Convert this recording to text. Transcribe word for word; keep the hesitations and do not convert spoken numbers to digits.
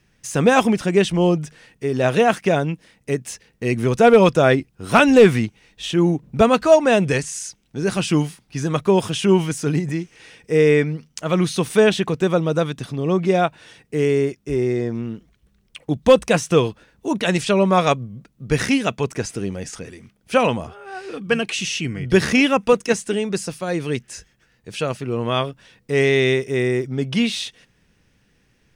שמח ומתחגש מאוד אה, לארח כאן את אה, גבירותיי ורבותיי, רן לוי, שהוא במקור מהנדס, וזה חשוב, כי זה מקור חשוב וסולידי, אה, אבל הוא סופר שכותב על מדע וטכנולוגיה, אה, אה, הוא פודקאסטור, הוא, אני אפשר לומר, בכיר הפודקאסטרים הישראלים, אפשר לומר. בין הקשישים. בכיר הפודקאסטרים בשפה העברית, אפשר אפילו לומר, אה, אה, מגיש